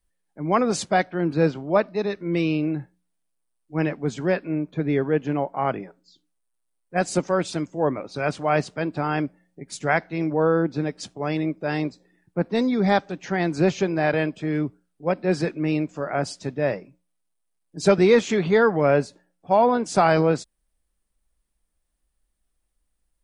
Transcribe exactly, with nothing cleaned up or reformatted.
And one of the spectrums is, what did it mean when it was written to the original audience? That's the first and foremost. So that's why I spend time extracting words and explaining things. But then you have to transition that into, what does it mean for us today? And so the issue here was, Paul and Silas